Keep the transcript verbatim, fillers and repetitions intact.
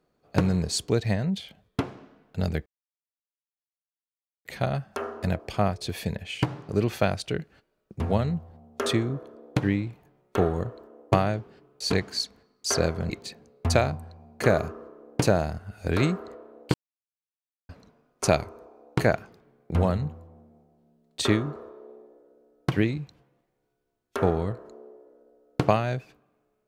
And then the split hand, another ka, and a pa to finish. A little faster. One, two, three, four, five, six, seven, eight. Ta, ka, ta, ri, ta, ka. One, two, three, four, five,